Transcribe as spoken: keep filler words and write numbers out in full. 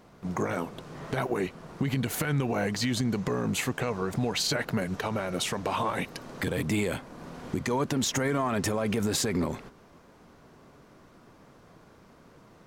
ground. That way, we can defend the wags using the berms for cover if more sec men come at us from behind. Good idea. We go at them straight on until I give the signal.